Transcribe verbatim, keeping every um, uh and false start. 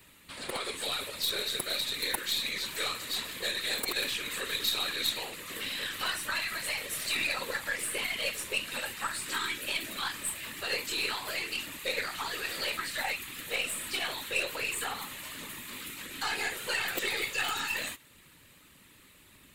One of the violence says investigators seized guns and ammunition from inside his home. Fox Rider was in the studio. Representatives speak for the first time in months, but a deal in the bigger Hollywood labor strike may still be a ways off. I can